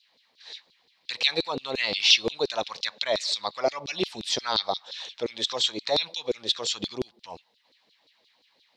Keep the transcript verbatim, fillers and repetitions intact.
Perché anche quando ne esci comunque te la porti appresso, ma quella roba lì funzionava per un discorso di tempo, per un discorso di gruppo.